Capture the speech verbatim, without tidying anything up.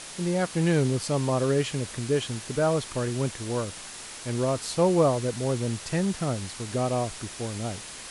In the afternoon, with some moderation of conditions, the ballast party went to work, and wrought so well that more than ten tons were got off before night.